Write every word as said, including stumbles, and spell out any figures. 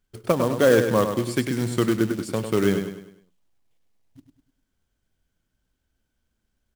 Tamam, gayet makul. sekizinci soruyu da bilirsem sorayım.